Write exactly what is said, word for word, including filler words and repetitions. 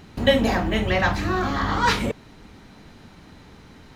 หนึ่งแถมหนึ่งเลยนะคะ